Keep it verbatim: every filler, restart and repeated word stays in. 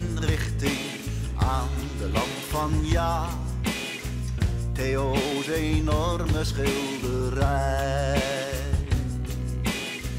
Richting aan de land van ja, Theo's enorme schilderij.